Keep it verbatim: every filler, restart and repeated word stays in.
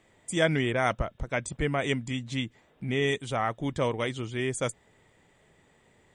siyano here apa pakati pema-M D G nezvaakutaurwa izvo zvesa?